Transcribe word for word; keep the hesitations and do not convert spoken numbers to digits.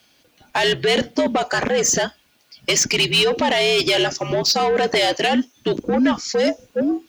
Alberto Vacarezza escribió para ella la famosa obra teatral "Tu cuna fue un